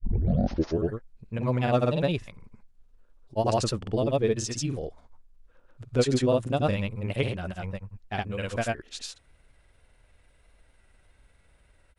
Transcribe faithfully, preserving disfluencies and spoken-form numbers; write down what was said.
For, no matter than anything, loss of beloved is evil. Those who love nothing and hate nothing have no fetters.